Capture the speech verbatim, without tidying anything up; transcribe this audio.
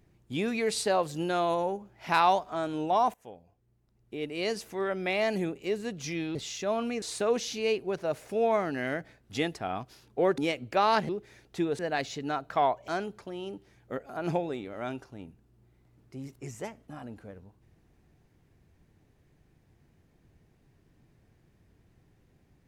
You yourselves know how unlawful it is for a man who is a Jew, has shown me to associate with a foreigner, Gentile, or yet God who to us that I should not call unclean or unholy or unclean. Is that not incredible?